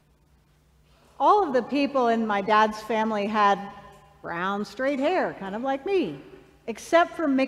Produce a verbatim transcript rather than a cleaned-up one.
All of the people in my dad's family had brown, straight hair, kind of like me, except for Mickey.